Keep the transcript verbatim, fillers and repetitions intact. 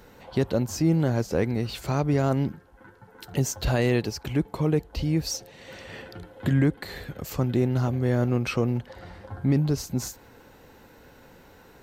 Yet Unseen heißt eigentlich Fabian, ist Teil des Glück-Kollektivs. Glück, von denen haben wir ja nun schon mindestens